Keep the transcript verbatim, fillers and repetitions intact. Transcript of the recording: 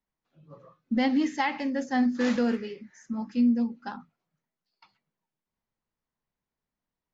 Then he sat in the sun-filled doorway, smoking the hookah.